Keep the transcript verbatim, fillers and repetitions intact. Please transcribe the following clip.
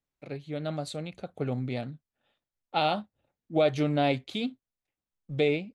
Región amazónica colombiana. A. Guayunaiki. B.